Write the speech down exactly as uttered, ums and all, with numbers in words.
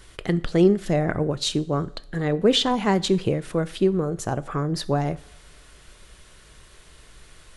and plain fare are what you want, and I wish I had you here for a few months out of harm's way.